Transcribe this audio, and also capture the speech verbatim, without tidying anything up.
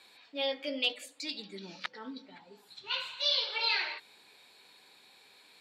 ഞങ്ങൾക്ക് നെക്സ്റ്റ് ഇത് നോക്കാം ഗൈസ്.